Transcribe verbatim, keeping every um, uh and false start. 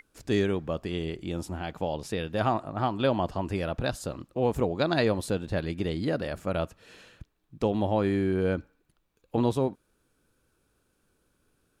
det är rubbat i, i en sån här kvalserie. Det han, handlar om att hantera pressen. Och frågan är ju om Södertälje grejer det, för att de har ju, om de så